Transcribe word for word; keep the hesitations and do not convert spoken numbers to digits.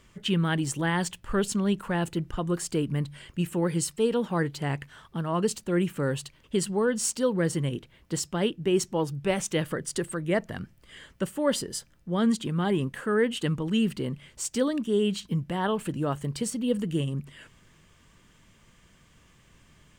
Giamatti's last personally crafted public statement before his fatal heart attack on August thirty-first, his words still resonate, despite baseball's best efforts to forget them. The forces, ones Giamatti encouraged and believed in, still engaged in battle for the authenticity of the game,